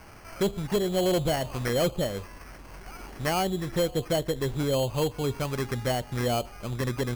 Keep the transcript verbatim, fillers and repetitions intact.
This is getting a little bad for me. Okay. Now I need to take a second to heal. Hopefully somebody can back me up. I'm gonna get in